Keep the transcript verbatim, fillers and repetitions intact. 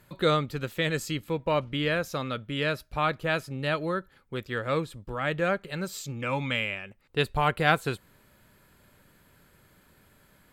Welcome to the Fantasy Football B S on the B S Podcast Network with your hosts, Bryduck and the Snowman. This podcast is